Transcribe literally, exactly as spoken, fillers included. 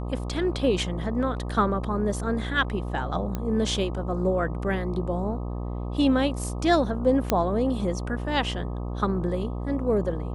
if temptation had not come upon this unhappy fellow in the shape of a Lord Brandyball, he might still have been following his profession, humbly and worthily.